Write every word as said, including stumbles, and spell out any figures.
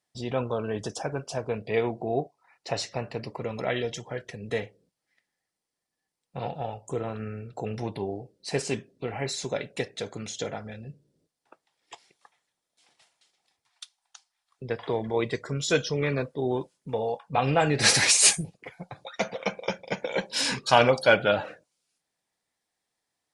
이런 거를 이제 차근차근 배우고 자식한테도 그런 걸 알려주고 할 텐데, 어, 어, 그런 공부도 세습을 할 수가 있겠죠, 금수저라면은. 근데 또 뭐 이제 금수 중에는 또 뭐 망나니도 또 있으니까 간혹 가다.